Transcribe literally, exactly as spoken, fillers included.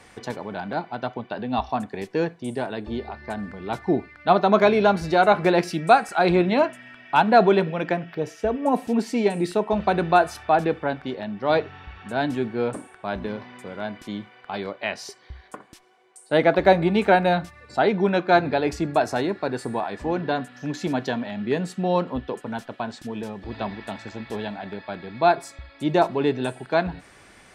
Bercakap kepada anda ataupun tak dengar horn kereta tidak lagi akan berlaku. Dan pertama kali dalam sejarah Galaxy Buds, akhirnya anda boleh menggunakan kesemua fungsi yang disokong pada Buds pada peranti Android dan juga pada peranti iOS. Saya katakan gini kerana saya gunakan Galaxy Buds saya pada sebuah iPhone dan fungsi macam ambience mode untuk penatapan semula butang-butang sesentuh yang ada pada Buds tidak boleh dilakukan